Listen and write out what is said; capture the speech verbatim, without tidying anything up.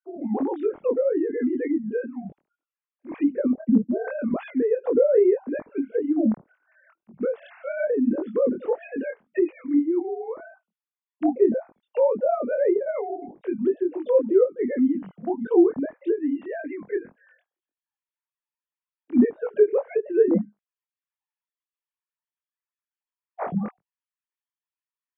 وظيفتك هي جميلة جدا، وفي كمان محمية طبيعية هناك في الفيوم، بس الناس بقى بتروح هناك تشوي وكده، تقعد قاعدة رايقة وتتبسط وتقضي وقت جميل، والجو هناك لذيذ يعني وكده. نفسك تطلع في حتة زي دي؟